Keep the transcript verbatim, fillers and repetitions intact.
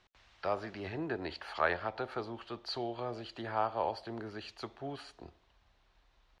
Da sie die Hände nicht frei hatte, versuchte Zora, sich die Haare aus dem Gesicht zu pusten.